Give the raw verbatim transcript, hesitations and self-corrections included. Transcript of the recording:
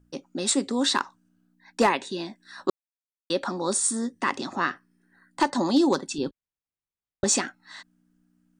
也没睡多少。第二天，我给彭罗斯打电话，他同意我的结果。我想，